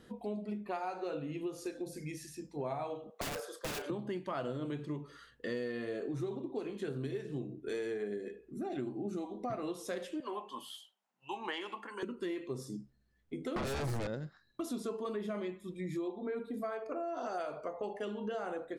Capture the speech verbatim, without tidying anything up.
complicado ali você conseguir se situar. Parece que os caras não tem parâmetro. É, o jogo do Corinthians mesmo, é, velho, o jogo parou sete minutos no meio do primeiro tempo, assim. Então, uhum. assim, o seu planejamento de jogo meio que vai pra, pra qualquer lugar, né? Porque